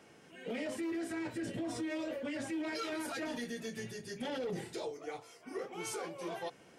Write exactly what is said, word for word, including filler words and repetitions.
When you see this artist push you, when you see white girl, move. Down here, representing for